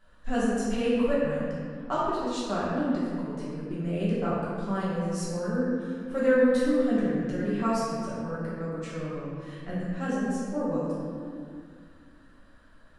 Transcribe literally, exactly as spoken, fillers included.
Peasants pay equipment, up at which thought no difficulty would be made about complying with this order, for there were two hundred and thirty households at work in Bogucharovo, and the peasants were well